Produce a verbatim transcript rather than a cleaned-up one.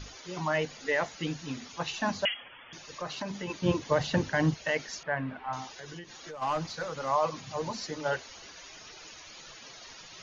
my way of thinking, question, question thinking, question context, and uh, ability to answer, they're all almost similar.